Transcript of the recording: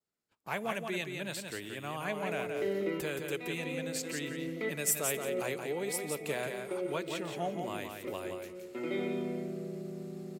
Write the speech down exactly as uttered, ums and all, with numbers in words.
I want to be in ministry, you know, I want to, to be in ministry, and it's like, I always look at, what's your home life like?